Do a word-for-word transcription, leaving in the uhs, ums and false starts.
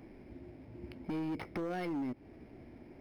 И виртуальный